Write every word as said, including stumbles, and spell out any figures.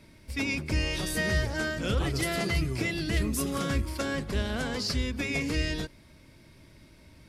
في كلها رجال كل بواقفة تشبيه